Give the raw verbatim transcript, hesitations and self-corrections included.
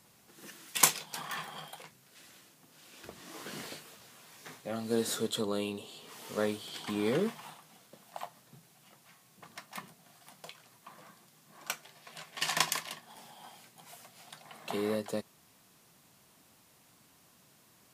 And I'm going to switch a lane right here. Okay, that's